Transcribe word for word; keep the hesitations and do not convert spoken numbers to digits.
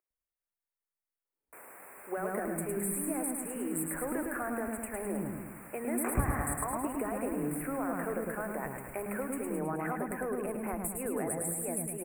Welcome to C S G's Code of Conduct training. In this class, I'll be guiding you through our Code of Conduct and coaching you on how the code impacts you as a C S G.